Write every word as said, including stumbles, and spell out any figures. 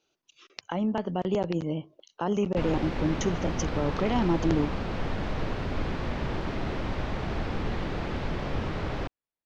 Hainbat baliabide aldi berean kontsultatzeko aukera ematen du.